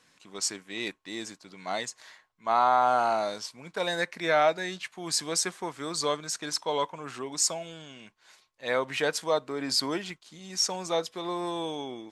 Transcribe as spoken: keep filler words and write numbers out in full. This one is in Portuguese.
que você vê, E Tês e tudo mais. Mas muita lenda é criada e, tipo, se você for ver, os OVNIs que eles colocam no jogo são é, objetos voadores hoje que são usados pelo,